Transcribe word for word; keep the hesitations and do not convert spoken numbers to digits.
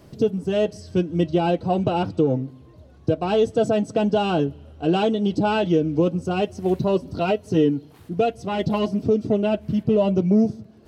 selbst finden medial kaum Beachtung. Dabei ist das ein Skandal. Allein in Italien wurden seit zweitausenddreizehn über zweitausendfünfhundert People on the Move